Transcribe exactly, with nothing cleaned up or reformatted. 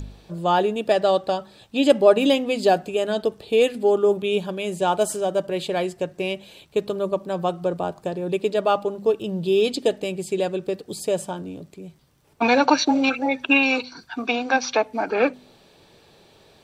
वाल ही नहीं पैदा होता। ये जब बॉडी लैंग्वेज जाती है ना तो फिर वो लोग भी हमें ज़्यादा से ज़्यादा प्रेशराइज करते हैं कि तुम लोग अपना वक्त बर्बाद कर रहे हो, लेकिन जब आप उनको इंगेज करते हैं किसी लेवल पे तो उससे आसानी होती है। मेरा क्वेश्चन ये है कि बीइंग अ स्टेप मदर